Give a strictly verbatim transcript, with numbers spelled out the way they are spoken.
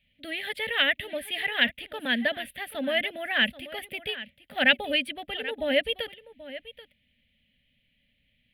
ଦୁଇ ହଜାର ଆଠ ମସିହାର ଆର୍ଥିକ ମାନ୍ଦାବସ୍ଥା ସମୟରେ ମୋର ଆର୍ଥିକ ସ୍ଥିତି ଖରାପ ହୋଇଯିବ ବୋଲି ମୁଁ ଭୟଭୀତ।